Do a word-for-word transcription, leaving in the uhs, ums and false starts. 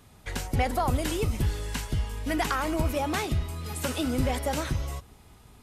Med et vanlig liv. Men det er noe ved meg som ingen vet ennå.